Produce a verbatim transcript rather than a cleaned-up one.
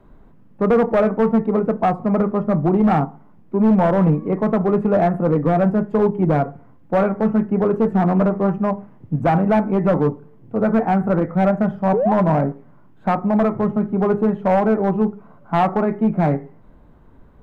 তো দেখো পরের প্রশ্ন কি বলেছে, পাঁচ নম্বরের প্রশ্ন, বুড়িমা তুমি মরনি এ কথা বলেছিল, অ্যান্সার হবে ঘর অ্যান্সার চৌকিদার। পরের প্রশ্ন কি বলেছে, ছয় নম্বরের প্রশ্ন, জানিলাম এ জগৎ, তো দেখো অ্যান্সার হবে ঘর অ্যান্সার স্বপ্ন নয়। সাত নম্বরের প্রশ্ন কি বলেছে, শহরের অসুখ হা করে কি খায়,